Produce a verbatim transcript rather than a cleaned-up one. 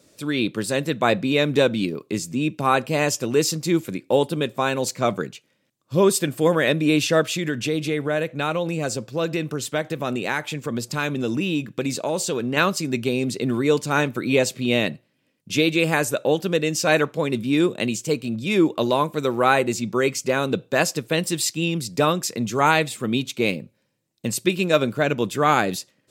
three, presented by B M W, is the podcast to listen to for the ultimate finals coverage. Host and former N B A sharpshooter J J Redick not only has a plugged-in perspective on the action from his time in the league, but he's also announcing the games in real time for E S P N. J J has the ultimate insider point of view, and he's taking you along for the ride as he breaks down the best defensive schemes, dunks, and drives from each game. And speaking of incredible drives,